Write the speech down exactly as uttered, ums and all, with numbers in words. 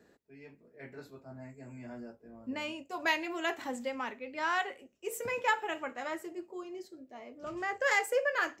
तो ये एड्रेस बताना है कि हम यहाँ जाते हैं? नहीं, तो मैंने बोला थर्सडे मार्केट। यार इसमें क्या फर्क पड़ता है, वैसे भी कोई नहीं सुनता है ब्लॉग, मैं तो ऐसे ही बनाती